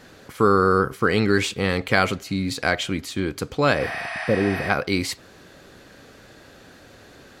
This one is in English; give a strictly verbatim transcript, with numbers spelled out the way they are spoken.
for for English and casualties actually to, to play. But it was at a